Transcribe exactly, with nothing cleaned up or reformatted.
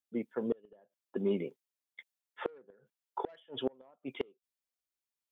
be permitted at the meeting. Further, questions will not be taken